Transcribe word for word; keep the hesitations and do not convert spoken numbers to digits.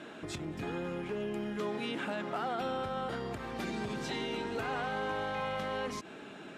情的人容易害怕。